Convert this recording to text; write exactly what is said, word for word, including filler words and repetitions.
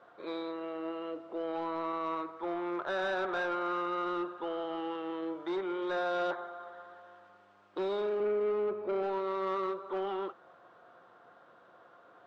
إن كنتم آمنتم بالله إن كنتم